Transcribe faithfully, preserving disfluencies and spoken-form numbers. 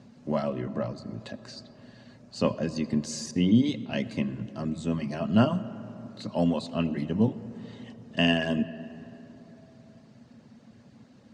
while you're browsing the text. So as you can see, I can, I'm zooming out now. It's almost unreadable. And